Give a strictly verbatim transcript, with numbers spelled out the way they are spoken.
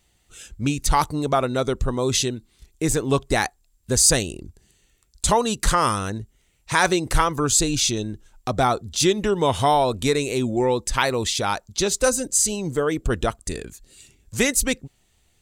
Me talking about another promotion isn't looked at the same. Tony Khan having conversation about Jinder Mahal getting a world title shot just doesn't seem very productive. Vince McMahon